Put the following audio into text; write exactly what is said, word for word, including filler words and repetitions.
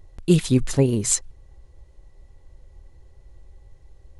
If you please.